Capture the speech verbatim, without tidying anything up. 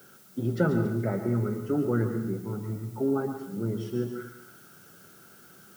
一丈原改编为中国人民解放军公安警卫师。